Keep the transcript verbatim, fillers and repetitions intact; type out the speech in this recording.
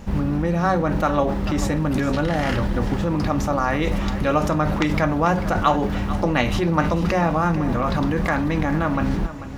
มึงไม่ได้วันจันทร์เราพรีเซนต์เหมือนเดิมนั่นแหละเดี๋ยวเดี๋ยวกูช่วยมึงทำสไลด์เดี๋ยวเราจะมาคุยกันว่าจะเอาตรงไหนที่มันต้องแก้บ้างมึงเดี๋ยวเราทำด้วยกันไม่งั้นน่ะมัน